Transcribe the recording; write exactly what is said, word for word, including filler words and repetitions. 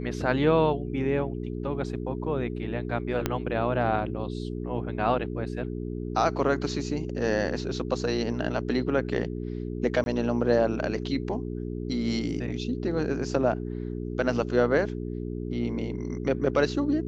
Me salió un video, un TikTok hace poco de que le han cambiado el nombre ahora a los Nuevos Vengadores, ¿puede ser? Ah, correcto, sí, sí. Eh, eso, eso pasa ahí en, en la película que le cambian el nombre al, al equipo. Y, y Sí. sí, te digo, esa la, apenas la fui a ver y me, me, me pareció bien.